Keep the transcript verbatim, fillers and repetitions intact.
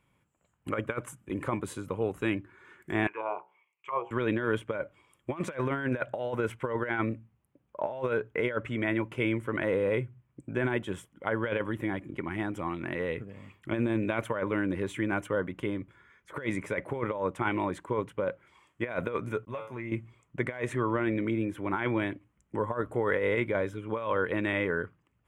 Like that encompasses the whole thing. And uh, so I was really nervous, but once I learned that all this program, all the A R P manual came from A A, then I just, I read everything I can get my hands on in A A. Okay. And then that's where I learned the history, and that's where I became, it's crazy because I quote it all the time, all these quotes, but yeah, the, the, luckily the guys who were running the meetings when I went were hardcore A A guys as well, or N A or